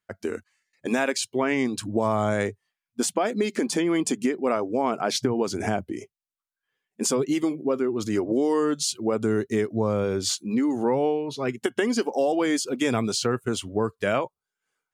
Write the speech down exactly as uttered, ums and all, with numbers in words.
factor. And that explained why, despite me continuing to get what I want, I still wasn't happy. And so even whether it was the awards, whether it was new roles, like the things have always, again, on the surface worked out.